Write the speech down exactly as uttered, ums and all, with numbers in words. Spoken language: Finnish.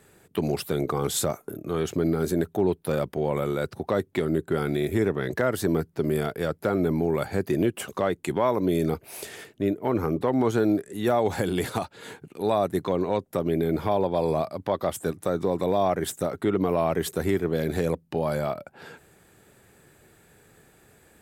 tumusten kanssa. No jos mennään sinne kuluttajapuolelle, että kun kaikki on nykyään niin hirveän kärsimättömiä ja tänne mulle heti nyt kaikki valmiina, niin onhan tommosen jauhelijalaatikon ottaminen halvalla pakastelta tai tuolta laarista, kylmälaarista hirveän helppoa ja